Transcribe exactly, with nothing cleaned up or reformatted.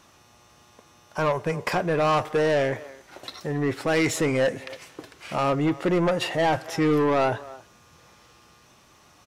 I don't think cutting it off there and replacing it, um, you pretty much have to uh,